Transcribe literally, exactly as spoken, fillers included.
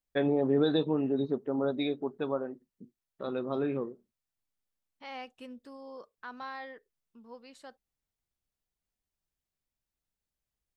এটা নিয়ে ভেবে দেখুন, যদি সেপ্টেম্বরের দিকে করতে পারেন তাহলে ভালোই হবে। হ্যাঁ, কিন্তু আমার ভবিষ্যৎ